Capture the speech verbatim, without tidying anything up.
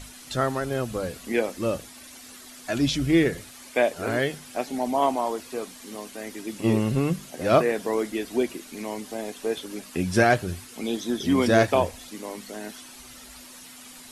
term right now, but yeah, look, at least you here. Fact, all right. That's what my mom always tells me, you know what I'm saying? Because it gets, mm-hmm. like yep. I said, bro, it gets wicked, you know what I'm saying? Especially exactly when it's just you exactly. and your thoughts, you know what I'm saying?